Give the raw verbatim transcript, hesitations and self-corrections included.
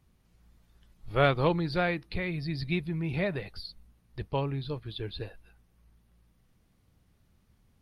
That homicide case is giving me headaches, the police officer said.